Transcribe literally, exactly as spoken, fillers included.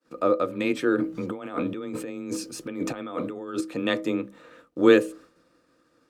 of, of nature, and going out and doing things, spending time outdoors, connecting with